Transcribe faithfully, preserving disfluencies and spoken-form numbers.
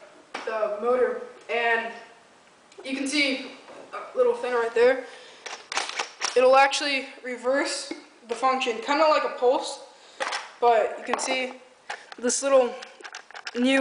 the motor, and you can see a little fin right there. It'll actually reverse the function, kind of like a pulse, but you can see this little new